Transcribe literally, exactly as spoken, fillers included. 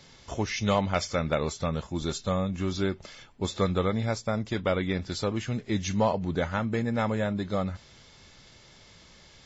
خوشنام هستند در استان خوزستان، جزء استاندارانی هستند که برای انتصابشون اجماع بوده هم بین نمایندگان